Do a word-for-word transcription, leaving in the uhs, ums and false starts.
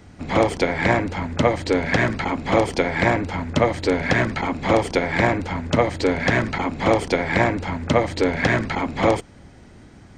puff the hand pump, puff the hand pump, puff the hand pump, puff the hand pump, puff the hand pump, puff the hand pump, puff the hand pump, puff the hand pump, puff.